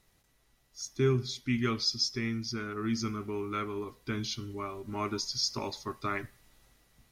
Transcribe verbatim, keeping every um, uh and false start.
Still, Spiegel sustains a reasonable level of tension while Modesty stalls for time.